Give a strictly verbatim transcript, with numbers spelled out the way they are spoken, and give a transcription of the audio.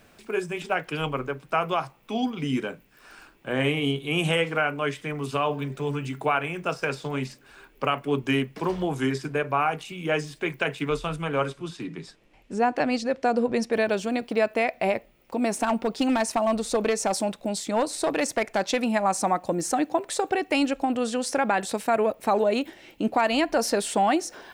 presidente da Câmara, deputado Arthur Lira. É, em, em regra, nós temos algo em torno de quarenta sessões para poder promover esse debate e as expectativas são as melhores possíveis. Exatamente, deputado Rubens Pereira Júnior, eu queria até é, começar um pouquinho mais falando sobre esse assunto com o senhor, sobre a expectativa em relação à comissão e como que o senhor pretende conduzir os trabalhos. O senhor falou, falou aí em quarenta sessões,